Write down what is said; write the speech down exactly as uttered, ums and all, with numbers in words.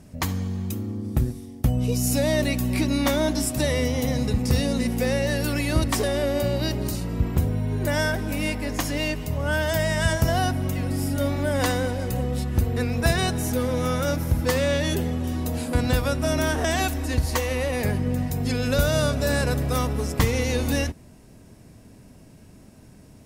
He said he couldn't understand until he felt your touch. Now he can see why I love you so much, and that's so unfair. I never thought I'd have to share your love that I thought was given.